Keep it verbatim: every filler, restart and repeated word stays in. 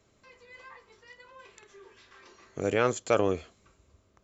вариант второй